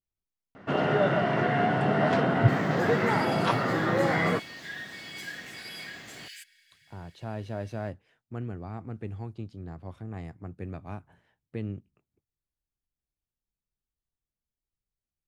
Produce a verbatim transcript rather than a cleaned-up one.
อาใช่ๆๆมันเหมือนว่ามันเป็นห้องจริงๆนะเพราะข้างในอะมันเป็นแบบว่าเป็น